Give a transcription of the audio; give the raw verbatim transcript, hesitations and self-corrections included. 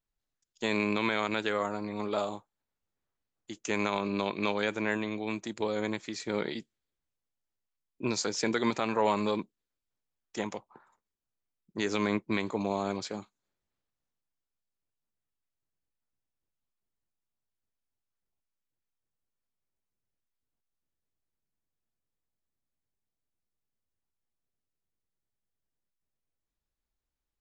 que no me van a llevar a ningún lado y que no, no, no voy a tener ningún tipo de beneficio y no sé, siento que me están robando tiempo y eso me, in- me incomoda demasiado.